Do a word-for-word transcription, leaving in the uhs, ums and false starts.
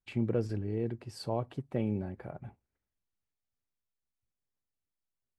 Time brasileiro que só que tem, né, cara?